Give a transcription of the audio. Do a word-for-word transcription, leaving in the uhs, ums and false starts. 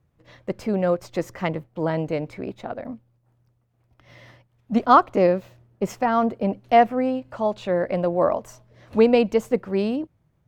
the two notes just kind of blend into each other. The octave is found in every culture in the world. We may disagree